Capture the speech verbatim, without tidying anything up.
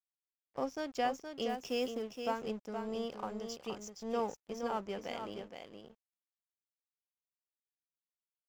Also, just also, in just case in you case bump into bump me into on the streets, on the streets. No, it's no, not a beer belly.